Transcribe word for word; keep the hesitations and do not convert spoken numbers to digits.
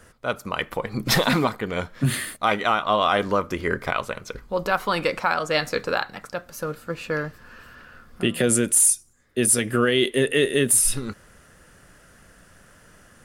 That's my point. I'm not gonna. I, I I'd love to hear Kyle's answer. We'll definitely get Kyle's answer to that next episode for sure. Because it's it's a great. It, it, it's